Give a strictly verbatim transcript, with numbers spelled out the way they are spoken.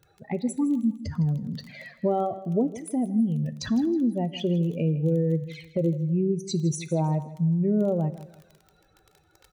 I just want to be toned. Well, what does that mean? Toned is actually a word that is used to describe neural activity.